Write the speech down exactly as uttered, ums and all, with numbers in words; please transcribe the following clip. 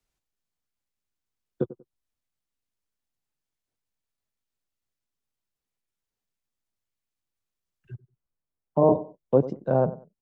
好，我记呃